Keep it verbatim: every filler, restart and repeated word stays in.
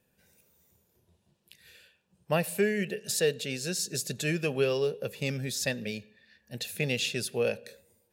My food, said Jesus, is to do the will of him who sent me and to finish his work.